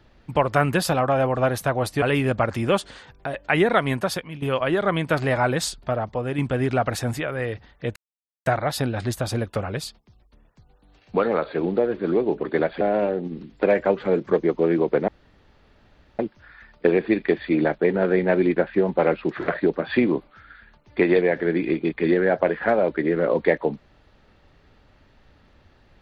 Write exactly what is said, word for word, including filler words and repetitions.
importantes a la hora de abordar esta cuestión, la ley de partidos. ¿Hay herramientas, Emilio, hay herramientas legales para poder impedir la presencia de etarras en las listas electorales? Bueno, la segunda desde luego, porque la trae causa del propio Código Penal. Es decir, que si la pena de inhabilitación para el sufragio pasivo que lleve, acredi- que lleve aparejada o que lleve o que acompañe